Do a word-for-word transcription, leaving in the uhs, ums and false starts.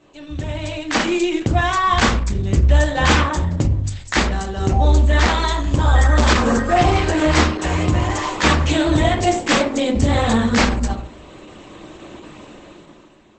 You made me cry, you lived the lie, said our love won't die, no. But baby, baby, I can't let this get me down.